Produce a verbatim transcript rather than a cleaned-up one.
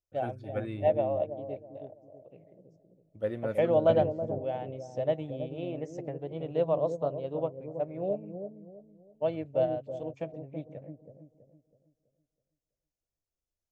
يا عم بقالي هنتابع آه أكيد ال بقالي طب ما حلو والله، ده أنتم يعني السنة دي إيه لسه كسبانين الليفر أصلًا يا دوبك من كام يوم، قريب توصلوا Champions League كمان.